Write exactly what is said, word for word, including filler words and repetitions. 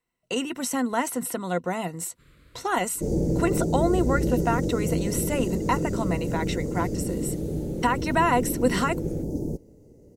eighty percent less than similar brands. Plus, Quince only works with factories that use safe and ethical manufacturing practices. Pack your bags with high...